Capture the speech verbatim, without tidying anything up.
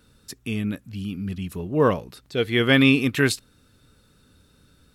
in the medieval world. So if you have any interest